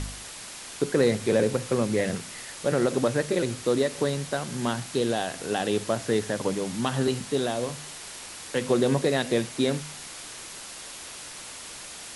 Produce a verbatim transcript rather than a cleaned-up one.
¿Tú crees que la arepa es colombiana? Bueno, lo que pasa es que la historia cuenta más que la, la arepa se desarrolló más de este lado. Recordemos que en aquel tiempo